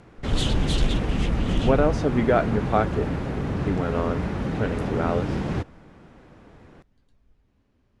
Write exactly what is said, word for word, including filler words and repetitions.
What else have you got in your pocket? He went on, turning to Alice.